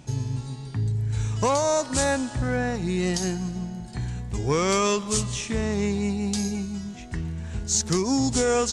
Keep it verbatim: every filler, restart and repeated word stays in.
Old men praying the world will change. Schoolgirls